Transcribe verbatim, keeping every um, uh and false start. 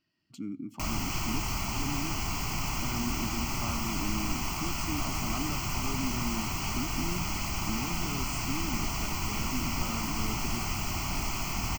Vor allem ein Schnittelement, ähm, in dem quasi in kurzen, aufeinanderfolgenden Schnitten mehrere Szenen gezeigt werden über eine gewisse